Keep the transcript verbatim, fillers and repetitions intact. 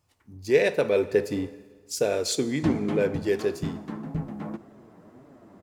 jeetaɓal tati sa sowi ɗum laabi jeetati